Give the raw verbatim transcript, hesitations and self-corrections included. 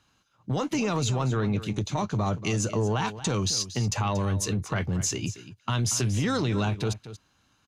One thing I was wondering if you could talk about is lactose intolerance in pregnancy. I'm severely lactose